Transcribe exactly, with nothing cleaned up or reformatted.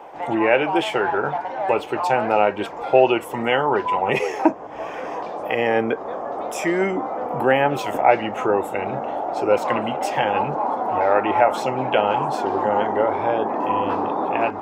we added the sugar. Let's pretend that I just pulled it from there originally. And two grams of ibuprofen, so that's going to be ten. I already have some done, so we're going to go ahead and add